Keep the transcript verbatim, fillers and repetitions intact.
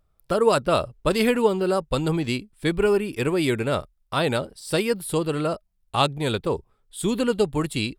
తరువాత పదిహేడు వందల పంతొమ్మిది ఫిబ్రవరి ఇరవై ఏడున ఆయన సయ్యద్ సోదరుల ఆజ్ఞలతో సూదులతో పొడిచి